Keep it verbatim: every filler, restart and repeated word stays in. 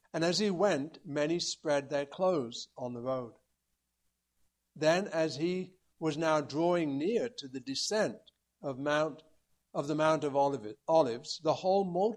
And as he went, many spread their clothes on the road. Then, as he was now drawing near to the descent of Mount of the Mount of Olives, the whole